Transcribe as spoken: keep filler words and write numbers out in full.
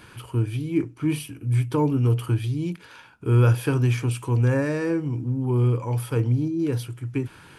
notre vie, plus du temps de notre vie euh, à faire des choses qu'on aime ou euh, en famille, à s'occuper